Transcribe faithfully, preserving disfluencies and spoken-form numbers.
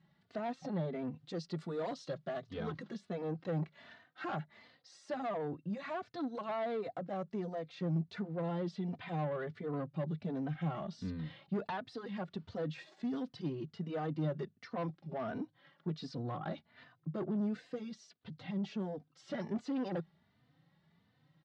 fascinating, just if we all step back to yeah. look at this thing and think, huh, so you have to lie about the election to rise in power if you're a Republican in the House. Mm. You absolutely have to pledge fealty to the idea that Trump won, which is a lie. But when you face potential sentencing in a